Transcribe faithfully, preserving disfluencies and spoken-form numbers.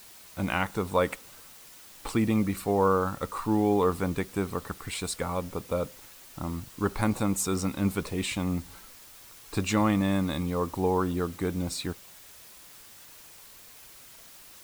an act of like pleading before a cruel or vindictive or capricious God, but that um, repentance is an invitation to join in in your glory, your goodness, your